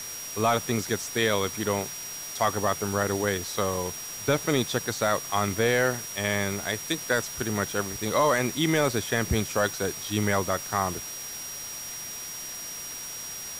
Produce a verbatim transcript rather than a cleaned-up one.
a lot of things get stale if you don't talk about them right away. So definitely check us out on there. And I think that's pretty much everything. Oh, and email us at champagne sharks at gmail dot com.